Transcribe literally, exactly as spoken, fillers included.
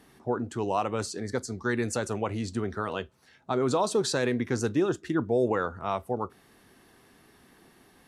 important to a lot of us, and he's got some great insights on what he's doing currently. Um, it was also exciting because the dealer's Peter Boulware, uh, former